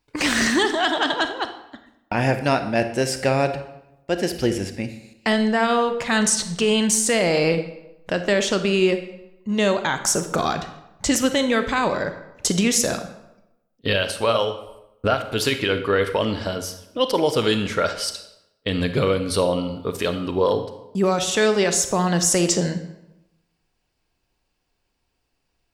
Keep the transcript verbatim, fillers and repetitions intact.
I have not met this god, but this pleases me. And thou canst gainsay that there shall be no acts of God. 'Tis within your power to do so. Yes, well, that particular great one has not a lot of interest in the goings-on of the underworld. You are surely a spawn of Satan.